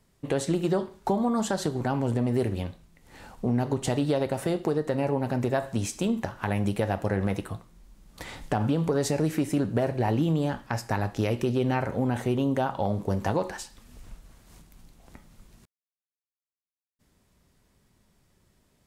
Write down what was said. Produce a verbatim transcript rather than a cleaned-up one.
Es líquido, ¿cómo nos aseguramos de medir bien? Una cucharilla de café puede tener una cantidad distinta a la indicada por el médico. También puede ser difícil ver la línea hasta la que hay que llenar una jeringa o un cuentagotas.